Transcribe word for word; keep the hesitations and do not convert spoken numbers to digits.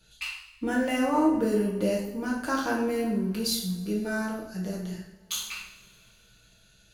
Malewa obedo dek ma kaka me Mugicu gimaro adada.